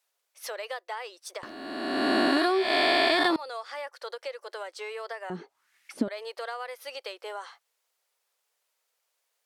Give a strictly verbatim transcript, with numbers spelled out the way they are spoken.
それが第一だ。得たものを早く届けることは重要だが、それにとらわれすぎていては